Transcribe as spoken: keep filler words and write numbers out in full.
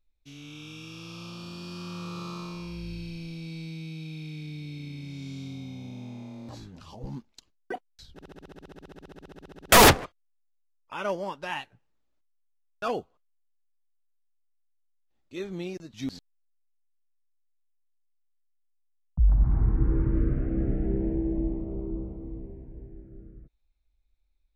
I don't want that. No. Give me the juice.